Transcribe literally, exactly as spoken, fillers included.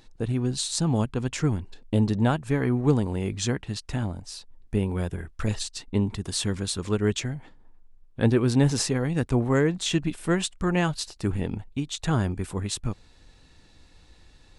that he was somewhat of a truant, and did not very willingly exert his talents, being rather pressed into the service of literature, and it was necessary that the words should be first pronounced to him each time before he spoke.